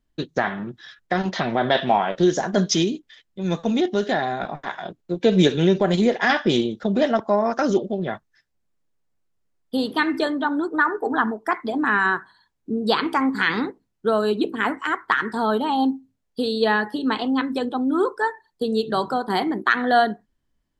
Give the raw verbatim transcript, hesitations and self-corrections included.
giảm căng thẳng và mệt mỏi, thư giãn tâm trí. Nhưng mà không biết với cả hạ- cái cái việc liên quan đến huyết áp thì không biết nó có tác dụng không nhỉ? Thì ngâm chân trong nước nóng cũng là một cách để mà giảm căng thẳng, rồi giúp hạ huyết áp tạm thời đó em. Thì à, khi mà em ngâm chân trong nước á, thì nhiệt độ cơ thể mình tăng lên,